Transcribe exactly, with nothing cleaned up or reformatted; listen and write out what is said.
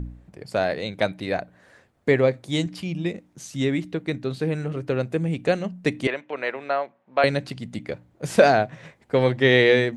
o sea, en cantidad. Pero aquí en Chile sí he visto que entonces en los restaurantes mexicanos te quieren poner una vaina chiquitica. O sea, como que